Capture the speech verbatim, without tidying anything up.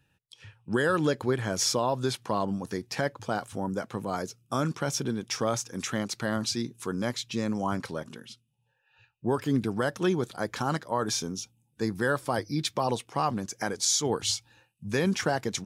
Rare Liquid has solved this problem with a tech platform that provides unprecedented trust and transparency for next-gen wine collectors. Working directly with iconic artisans, they verify each bottle's provenance at its source, then track its